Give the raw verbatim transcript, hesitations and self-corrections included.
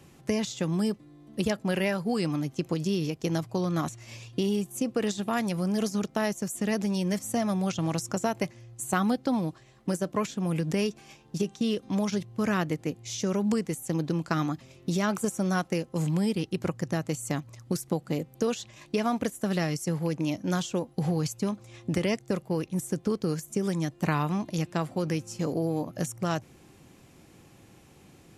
те, що ми, як ми реагуємо на ті події, які навколо нас. І ці переживання, вони розгортаються всередині, і не все ми можемо розказати. Саме тому ми запрошуємо людей, які можуть порадити, що робити з цими думками, як засинати в мирі і прокидатися у спокої. Тож, я вам представляю сьогодні нашу гостю, директорку Інституту зцілення травм, яка входить у склад